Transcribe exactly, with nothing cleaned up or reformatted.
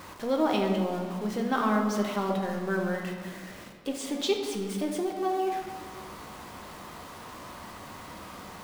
The little Angela, within the arms that held her, murmured, "It's the gypsies, isn't it, Mother?"